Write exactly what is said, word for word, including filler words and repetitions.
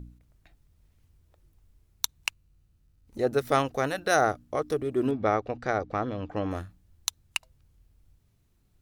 Yɛde fankwane da a ɔtɔ do du no baako ka Kwame Nkrumah.